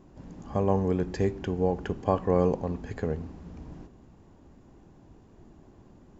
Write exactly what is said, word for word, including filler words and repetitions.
How long will it take to walk to Park Royal on Pickering?